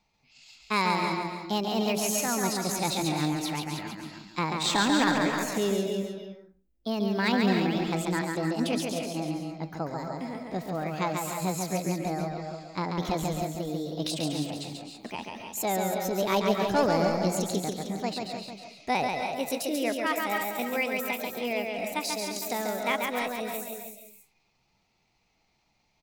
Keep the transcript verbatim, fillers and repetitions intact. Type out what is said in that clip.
Um, and, and there's so much discussion around this right now. Uh, Sean Roberts, who in my memory has not been interested in a COLA before, has, has written a bill uh, because of the extreme inflation. Okay. So, so the idea of a COLA is to keep up with inflation. But it's a two-year process, and we're in the second year of the recession, so that's what is